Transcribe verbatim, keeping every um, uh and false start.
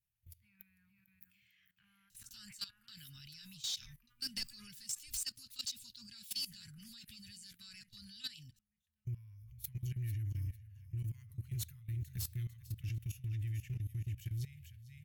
Stanța Ana Maria Mișa. În decorul festiv se pot face fotografii, dar numai prin rezervare online. Samozřejmě, že má nová kuchyňská linka, skvělá, protože to jsou lidi většinou chodí převzít, převzít.